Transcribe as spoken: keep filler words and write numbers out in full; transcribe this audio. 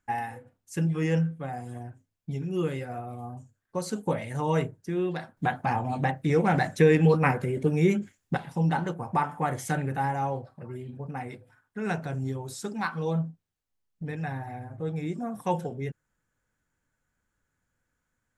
là sinh viên và những người ờ, có sức khỏe thôi, chứ bạn bạn bảo mà bạn yếu mà bạn chơi môn này thì tôi nghĩ bạn không đánh được quả banh qua được sân người ta đâu, bởi vì môn này rất là cần nhiều sức mạnh luôn, nên là tôi nghĩ nó không phổ biến.